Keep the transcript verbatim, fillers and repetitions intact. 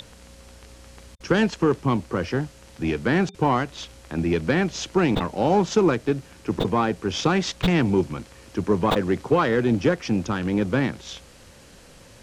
Transfer pump pressure, the advanced parts, and the advanced spring are all selected to provide precise cam movement, to provide required injection timing advance.